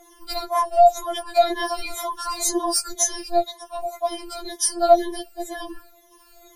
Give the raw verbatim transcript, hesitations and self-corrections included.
Der